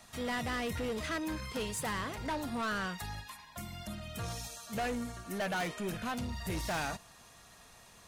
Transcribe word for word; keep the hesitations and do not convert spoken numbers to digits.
là đài truyền thanh thị xã Đông Hòa. Đây là đài truyền thanh thị xã